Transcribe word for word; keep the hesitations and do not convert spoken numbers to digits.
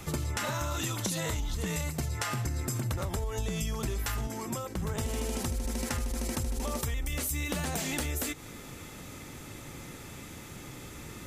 Now you've changed it. Now only you they fool my brain. My baby see like